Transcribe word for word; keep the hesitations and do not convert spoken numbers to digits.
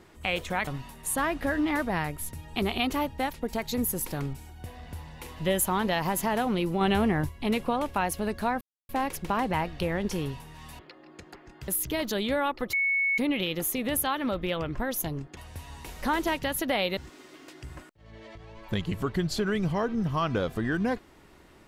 a track, side curtain airbags, and an anti-theft protection system. This Honda has had only one owner, and it qualifies for the Carfax buyback guarantee. Schedule your opportunity to see this automobile in person. Contact us today to Thank you for considering Hardin Honda for your next